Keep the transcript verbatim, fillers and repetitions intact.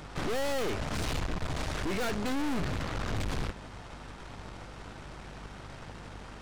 Yay! We got nude!